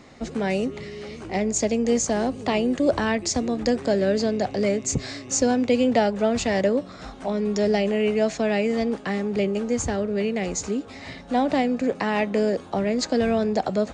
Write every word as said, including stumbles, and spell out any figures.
of mine and setting this up. Time to add some of the colors on the lids. So I'm taking dark brown shadow on the liner area of her eyes and I am blending this out very nicely. Now time to add uh, orange color on the above